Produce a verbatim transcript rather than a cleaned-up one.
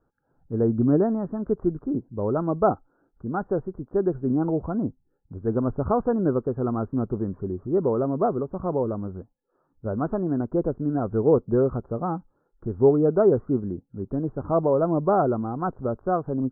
אלא יגמלני השם כצדקי בעולם הבא, כי מה שעשיתי צדק זה עניין רוחני, וזה גם השכר שאני מבקש על המעשים הטובים שלי, שיהיה בעולם הבא ולא שכר בעולם הזה. ועל מה שאני מנקה את עצמי מעבירות דרך הצרה, כבור ידי ישיב לי, ויתן לי שכר בעולם הבא על המאמץ והצער שאני